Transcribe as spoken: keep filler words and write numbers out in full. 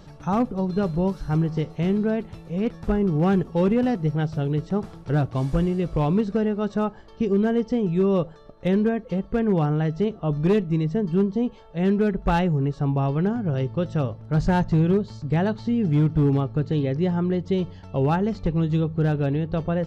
Out of the बक्स हामीले चाहिँ Android eight point one ओरियोलाई देख्न सक्नेछौँ र कम्पनीले प्रमिस गरेको छ कि उनीहरूले चाहिँ यो एन्ड्रोइड एट पोइन्ट वन लाई चाहिँ अपग्रेड दिनेछन् जुन चाहिँ एन्ड्रोइड पाई हुने सम्भावना रहेको छ। र साथीहरू ग्यालेक्सी भ्यू टू को चाहिँ यदि हामीले चाहिँ वायरलेस टेक्नोलोजीको कुरा गर्ने हो तपाईलाई